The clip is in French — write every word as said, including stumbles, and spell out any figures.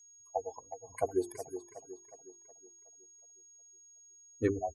pour avoir un câble U S B C. Mais bon,